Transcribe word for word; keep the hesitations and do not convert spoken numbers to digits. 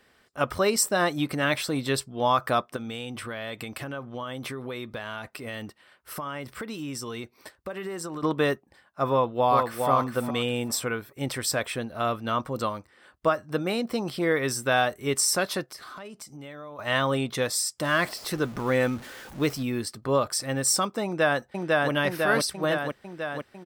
a place that you can actually just walk up the main drag and kind of wind your way back and find pretty easily. But it is a little bit of a walk, a walk from the from... main sort of intersection of Nam Po Dong. But the main thing here is that it's such a tight, narrow alley just stacked to the brim with used books. And it's something that, that when I first went... That, when, that,